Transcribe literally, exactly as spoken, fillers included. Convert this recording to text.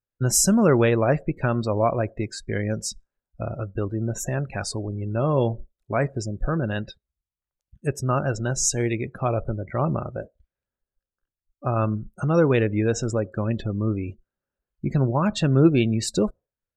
In a similar way, life becomes a lot like the experience uh, of building the sandcastle. When you know life is impermanent, it's not as necessary to get caught up in the drama of it. Um, another way to view this is like going to a movie. You can watch a movie and you still